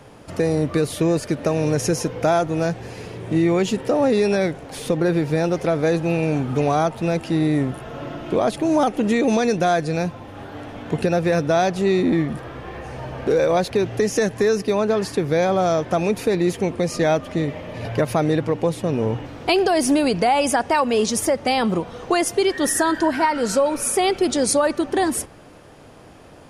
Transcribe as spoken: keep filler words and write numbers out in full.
Tem pessoas que estão necessitadas, né? E hoje estão aí, né, sobrevivendo através de um, de um ato, né, que eu acho que é um ato de humanidade, né? Porque, na verdade, eu acho que eu tenho certeza que onde ela estiver, ela está muito feliz com, com esse ato que, que a família proporcionou. Em dois mil e dez, até o mês de setembro, o Espírito Santo realizou cento e dezoito transplantes.